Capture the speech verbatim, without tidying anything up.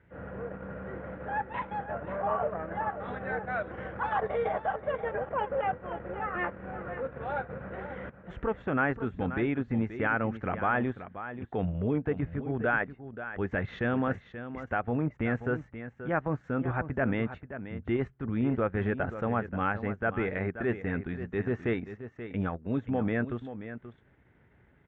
Os profissionais dos bombeiros iniciaram os trabalhos e com muita dificuldade, pois as chamas estavam intensas e avançando rapidamente, destruindo a vegetação às margens da B R trezentos e dezesseis. Em alguns momentos,